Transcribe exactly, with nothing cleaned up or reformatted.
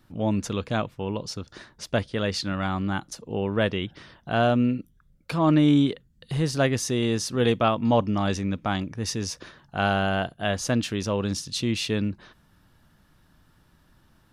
one to look out for. Lots of speculation around that already. Um, Carney, his legacy is really about modernising the bank. This is uh, a centuries-old institution.